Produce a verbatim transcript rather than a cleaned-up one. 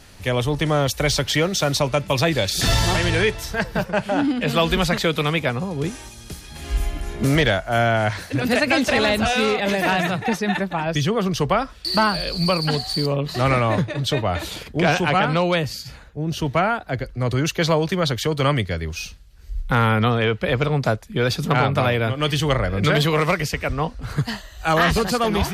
Que les últimes tres seccions s'han saltat pels aires. Mai millor dit. És l'última secció autonòmica, no, avui? Mira... Uh... No fes aquell silenci elegant que sempre fas. T'hi jugues un sopar? Va. Eh, un vermut, si vols. No, no, no, un sopar. Un que, sopar... A que no ho és. Un sopar... A que... No, tu dius que és l'última secció autonòmica, dius. Ah, no, he, he preguntat. Jo he deixat una ah, pregunta a l'aire. No, no t'hi jugues res, doncs, eh? No m'hi jugues res perquè sé que no. A les dotze del migdia...